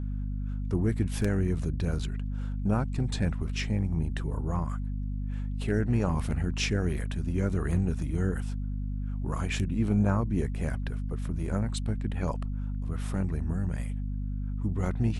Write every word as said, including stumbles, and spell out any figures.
The wicked fairy of the desert, not content with chaining me to a rock, carried me off in her chariot to the other end of the earth, where I should even now be a captive but for the unexpected help of a friendly mermaid, who brought me